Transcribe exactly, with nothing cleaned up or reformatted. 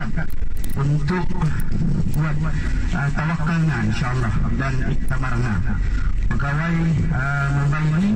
untuk buat uh, tawakalnya insyaallah dan iktamarna. Pegawai uh, mobile ini